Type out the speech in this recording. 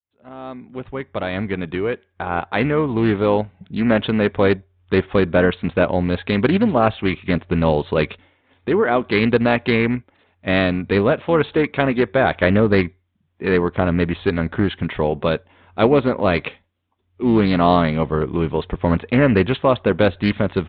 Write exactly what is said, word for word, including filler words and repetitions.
um, with Wake, but I am going to do it. Uh, I know Louisville, you mentioned they played, they've played better since that Ole Miss game, but even last week against the Noles, like, they were outgained in that game, and they let Florida State kind of get back. I know they they were kind of maybe sitting on cruise control, but I wasn't, like, oohing and awing over Louisville's performance, and they just lost their best defensive